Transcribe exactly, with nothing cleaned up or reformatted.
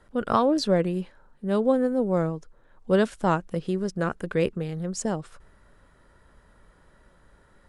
When all was ready, no one in the world would have thought that he was not the great man himself.